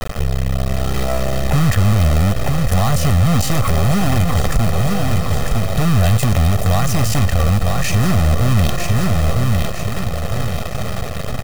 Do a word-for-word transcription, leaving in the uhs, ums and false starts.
工程位于华县玉溪河右入口处，东南距离华县县城十五公里。十五公里。